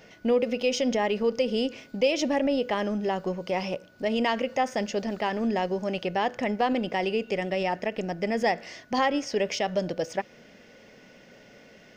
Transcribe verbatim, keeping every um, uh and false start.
Notification जारी होते ही देश भर में ये कानून लागू हो गया है। वहीं नागरिकता संशोधन कानून लागू होने के बाद खंडवा में निकाली गई तिरंगा यात्रा के मद्देनजर भारी सुरक्षा बंदोबस्त रखा।